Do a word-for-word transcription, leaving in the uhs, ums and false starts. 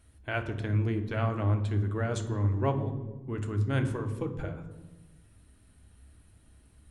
Atherton leaped out onto the grass-grown rubble, which was meant for a footpath.